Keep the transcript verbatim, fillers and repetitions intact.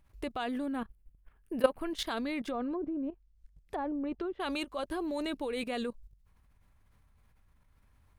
থাকতে পারল না যখন স্বামীর জন্মদিনে তার মৃত স্বামীর কথা মনে পড়ে গেল।